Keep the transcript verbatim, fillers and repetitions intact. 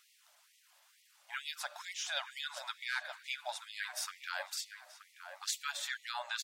You know, it's a question that runs in the back of people's minds sometimes, especially around this